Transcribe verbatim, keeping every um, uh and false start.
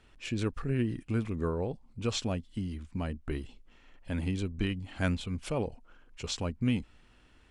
She's a pretty little girl, just like Eve might be, and he's a big, handsome fellow, just like me.